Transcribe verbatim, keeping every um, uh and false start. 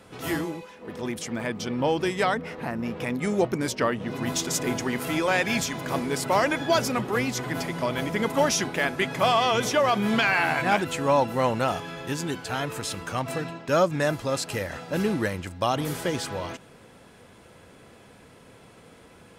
You rake the leaves from the hedge and mow the yard. Honey, can you open this jar? You've reached a stage where you feel at ease. You've come this far and it wasn't a breeze. You can take on anything, of course you can, because you're a man. Now that you're all grown up, isn't it time for some comfort? Dove Men Plus Care, a new range of body and face wash.